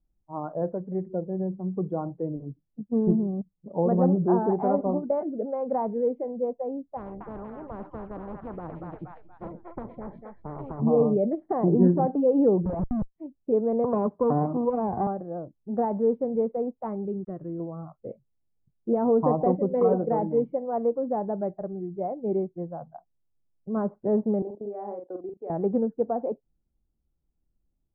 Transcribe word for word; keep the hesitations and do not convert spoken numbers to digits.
हाँ, ऐसा ट्रीट करते हैं जैसे हम कुछ जानते नहीं। हम्म हम्म। और वहीं मतलब दूसरी एज तरफ हम। गुड एज मैं ग्रेजुएशन जैसा ही स्टैंड करूंगी मास्टर करने के बाद भी। हाँ यही हाँ। है ना, इन मुझे। शॉर्ट यही हो गया कि मैंने मास्टर्स हाँ किया और ग्रेजुएशन जैसा ही स्टैंडिंग कर रही हूँ वहां पे। या हो हाँ, सकता है तो फिर कुछ मेरे कर थोड़ी ना। ग्रेजुएशन वाले को ज्यादा बेटर मिल जाए मेरे से ज्यादा। मास्टर्स मैंने किया है तो भी क्या, लेकिन उसके पास